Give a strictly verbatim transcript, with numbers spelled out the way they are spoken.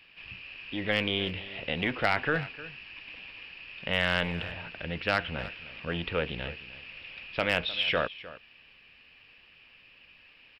you're going to need a new cracker and an X-Acto knife or utility knife, something that's sharp.